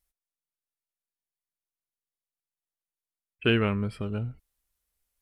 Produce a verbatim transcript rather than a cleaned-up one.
Şey var mesela.